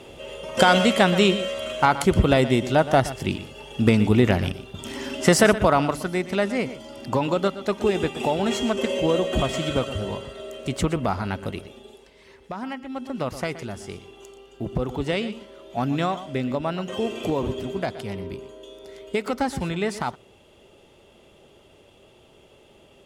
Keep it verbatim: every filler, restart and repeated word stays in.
କାନ୍ଦି କାନ୍ଦି ଆଖି ଫୁଲାଇ ଦେଇଥିଲା ତା ସ୍ତ୍ରୀ ବେଙ୍ଗୁଲି ରାଣୀ। ଶେଷରେ ପରାମର୍ଶ ଦେଇଥିଲା ଯେ ଗଙ୍ଗଦତ୍ତକୁ ଏବେ କୌଣସି ମତେ କୂଅରୁ ଖସିଯିବାକୁ ହେବ, କିଛି ଗୋଟେ ବାହାନା କରି। ବାହାନାଟି ମଧ୍ୟ ଦର୍ଶାଇଥିଲା ସେ ଉପରକୁ ଯାଇ ଅନ୍ୟ ବେଙ୍ଗମାନଙ୍କୁ କୂଅ ଭିତରକୁ ଡାକି ଆଣିବି। ଏକଥା ଶୁଣିଲେ ସାପ